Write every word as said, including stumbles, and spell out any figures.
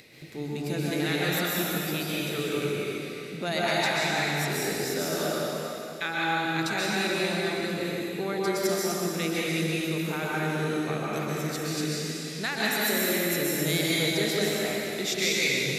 Because I know some people can't handle it, but I try to. So um, I try to be able, or just tell some people that can make me feel positive about the situation. Not necessarily to men, but just like the straight.